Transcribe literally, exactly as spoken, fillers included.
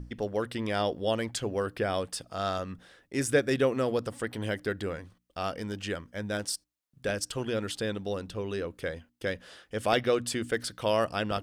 people working out, wanting to work out, um, is that they don't know what the freaking heck they're doing uh, in the gym. And that's that's totally understandable and totally okay. Okay. If I go to fix a car, I'm not